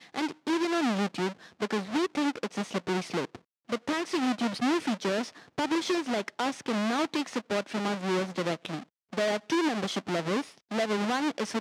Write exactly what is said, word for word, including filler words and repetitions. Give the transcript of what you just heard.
and even on YouTube because we think it's a slippery slope. But thanks to YouTube's new features, publishers like us can now take support from our viewers directly. There are two membership levels. Level one is for